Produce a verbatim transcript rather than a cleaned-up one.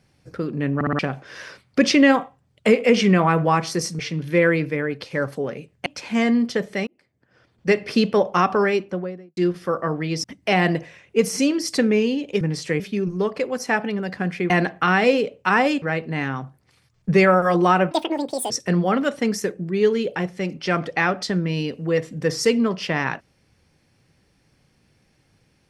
Putin and Russia. But, you know, as you know, I watch this administration very, very carefully. I tend to think that people operate the way they do for a reason. And it seems to me, administration, if you look at what's happening in the country, and I, I right now, there are a lot of different moving pieces. And one of the things that really, I think, jumped out to me with the Signal chat